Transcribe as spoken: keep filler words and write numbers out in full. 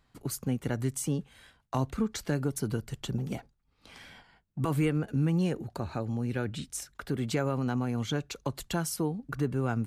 w ustnej tradycji, oprócz tego, co dotyczy mnie. Bowiem mnie ukochał mój rodzic, który działał na moją rzecz od czasu, gdy byłam